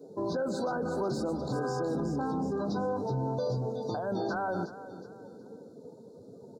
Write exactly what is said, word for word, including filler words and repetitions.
just right for some kissing, and I'm